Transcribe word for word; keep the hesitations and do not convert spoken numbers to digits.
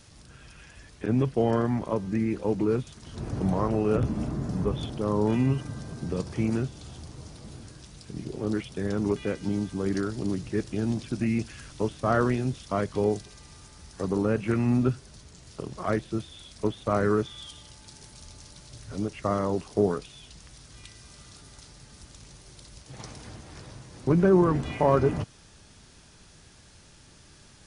in the form of the obelisk, the monolith, the stones, the penis. And you'll understand what that means later when we get into the Osirian cycle, or the legend of Isis, Osiris, and the child Horus. When they were imparted